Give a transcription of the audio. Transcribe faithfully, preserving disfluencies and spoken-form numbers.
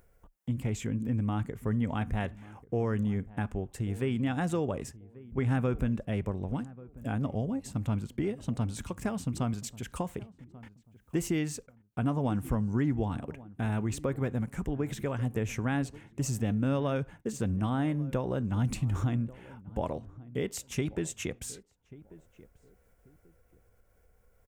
in case you're in the market for a new iPad or a new Apple T V. Now, as always, we have opened a bottle of wine. Uh, not always. Sometimes it's beer, sometimes it's a cocktail, sometimes it's just coffee. This is another one from Rewild. Uh, we spoke about them a couple of weeks ago. I had their Shiraz. This is their Merlot. This is a nine dollars and ninety-nine cents bottle. It's cheap as chips.